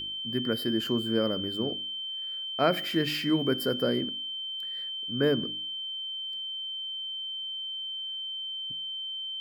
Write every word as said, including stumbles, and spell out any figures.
déplacer des choses vers la maison. Af ksheyesh shiur betzataim, même